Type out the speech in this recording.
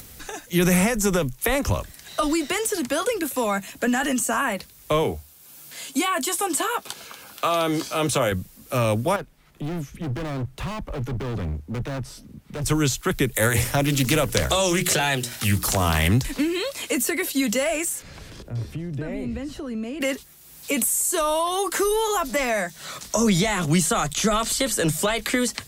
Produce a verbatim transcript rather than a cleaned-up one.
You're the heads of the fan club. Oh, we've been to the building before, but not inside. Oh. Yeah, just on top. Um, I'm sorry. Uh, what? You've you've been on top of the building, but that's that's a restricted area. How did you get up there? Oh, we climbed. You climbed? Mm-hmm. It took a few days. A few days. But we eventually made it. It's so cool up there. Oh yeah, we saw dropships and flight crews